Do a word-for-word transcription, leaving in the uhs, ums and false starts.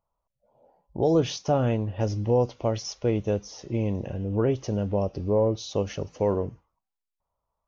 Wallerstein has both participated in and written about the World Social Forum.